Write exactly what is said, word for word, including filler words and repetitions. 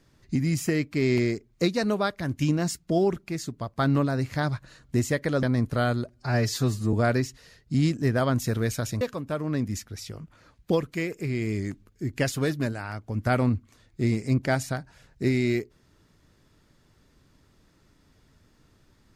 Y dice que ella no va a cantinas porque su papá no la dejaba. Decía que la dejaban entrar a esos lugares y le daban cervezas. Voy a contar una indiscreción, porque eh, que a su vez me la contaron eh, en casa. Eh,